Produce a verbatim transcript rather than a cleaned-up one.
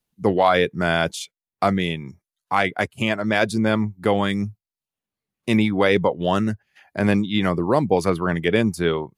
the Wyatt match. I mean, I, I can't imagine them going any way but one. And then, you know, the Rumbles, as we're going to get into,